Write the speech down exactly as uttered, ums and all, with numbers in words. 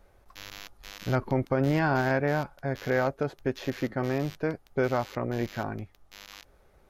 La compagnia aerea è creata specificamente per afroamericani.